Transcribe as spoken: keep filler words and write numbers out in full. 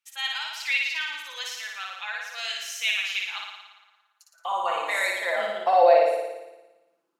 Set up. Strange Town was the listener vote. Ours was San Myshuno. Always. Very true. Mm-hmm. Always.